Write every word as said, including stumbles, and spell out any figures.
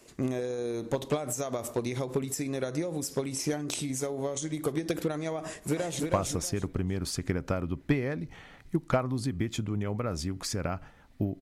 Pod plac zabaw podjechał policyjny radiowóz. Policjanci zauważyli kobietę, która miała wyraźnie... Passa a ser o primeiro secretário do P L e o Carlos Zebete do União Brasil, que será o